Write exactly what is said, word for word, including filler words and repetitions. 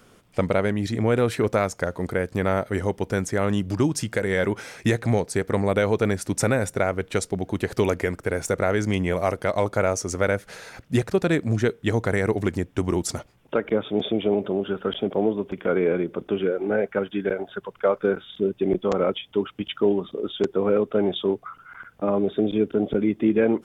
Tam právě míří i moje další otázka, konkrétně na jeho potenciální budoucí kariéru. Jak moc je pro mladého tenistu cenné strávit čas po boku těchto legend, které jste právě zmínil, Arka, Alcaraz, Zverev. Jak to tedy může jeho kariéru ovlivnit do budoucna? Tak já si myslím, že mu to může strašně pomoct do té kariéry, protože ne každý den se potkáte s těmito hráči, tou špičkou světového tenisu. A myslím si, že ten celý týden